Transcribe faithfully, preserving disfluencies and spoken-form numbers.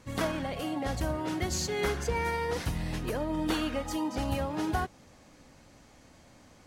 飞了一秒钟的时间，用一个紧紧拥抱。